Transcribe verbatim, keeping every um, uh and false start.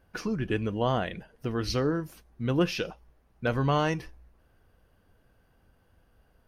Included in the line, the reserve militia. Never mind.